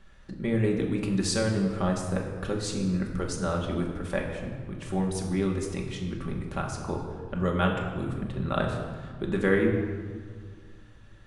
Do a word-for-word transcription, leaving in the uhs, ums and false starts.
merely that we can discern in Christ that close union of personality with perfection, which forms the real distinction between the classical and romantic movement in life, but the very